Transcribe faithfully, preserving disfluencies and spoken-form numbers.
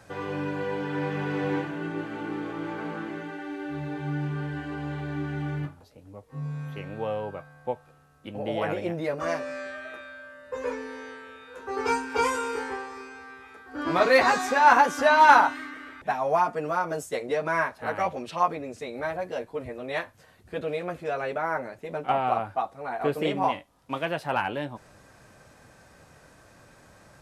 เสียงแบบเสียงเวิร์ลแบบพวกอินเดียอะไรอินเดียมากมาเรฮัชชาฮัชชาแต่ว่าเป็นว่ามันเสียงเยอะมากแล้วก็ผมชอบอีกหนึ่งสิ่งมากถ้าเกิดคุณเห็นตรงนี้คือตรงนี้มันคืออะไรบ้างอ่ะที่มันปรับปรับปรับทั้งหลายเอาตรงนี้พอมันก็จะฉลาดเรื่องของ